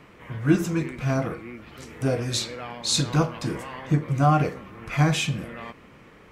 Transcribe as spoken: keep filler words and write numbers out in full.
rhythmic pattern that is seductive, hypnotic, passionate.